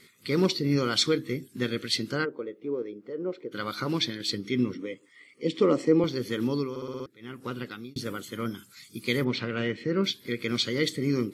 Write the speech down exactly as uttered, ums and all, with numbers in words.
que hemos tenido la suerte de representar al colectivo de internos que trabajamos en el Sentir-nos bé. Esto lo hacemos desde el módulo penal Cuatro Camins de Barcelona y queremos agradeceros el que nos hayáis tenido en